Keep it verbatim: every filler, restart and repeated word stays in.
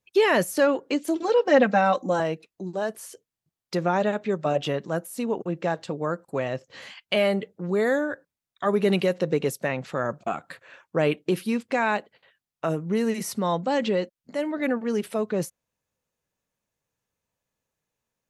Yeah, so it's a little bit about like, let's divide up your budget. Let's see what we've got to work with. And where are we going to get the biggest bang for our buck, right? If you've got a really small budget, then we're going to really focus